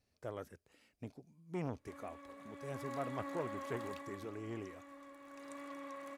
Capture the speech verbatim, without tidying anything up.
tällaiset niin kuin minuuttikaupalla, mutta eihän se varmaan kolmekymmentä sekuntia, se oli hiljaa.